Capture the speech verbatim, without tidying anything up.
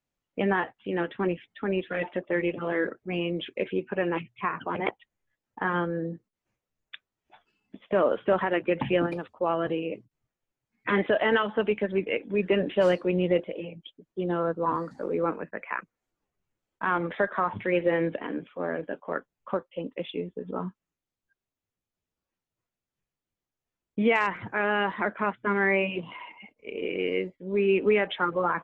in that, you know, twenty, twenty-five to thirty dollar range if you put a nice cap on it. Um, still, still had a good feeling of quality. And so, and also because we, we didn't feel like we needed to age the Pinot as long, so we went with a cap um, for cost reasons and for the cork, cork taint issues as well. Yeah, uh, our cost summary is we we had trouble